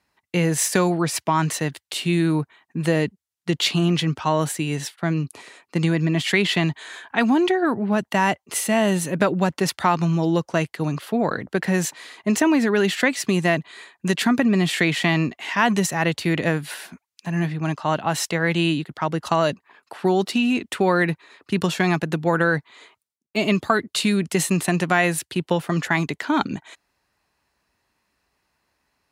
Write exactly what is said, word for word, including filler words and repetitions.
is so responsive to the the change in policies from the new administration. I wonder what that says about what this problem will look like going forward, because in some ways it really strikes me that the Trump administration had this attitude of, I don't know if you want to call it austerity, you could probably call it cruelty toward people showing up at the border, in part to disincentivize people from trying to come.